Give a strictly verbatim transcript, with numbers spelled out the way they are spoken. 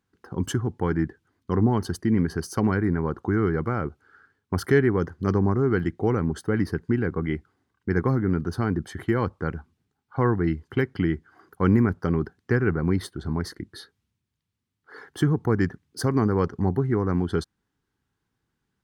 on psühhopaadid normaalsest inimesest sama erinevad kui öö ja päev, maskeerivad nad oma röövellikku olemust väliselt millegagi, mida kahekümnenda sajandi psühhiaater Harvey Cleckley on nimetanud terve mõistuse maskiks. Psühhopaadid sarnanevad oma põhiolemuses